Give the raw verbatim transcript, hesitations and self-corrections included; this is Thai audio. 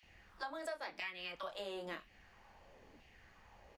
แล้วมึงจะจัดการยังไงตัวเองอะ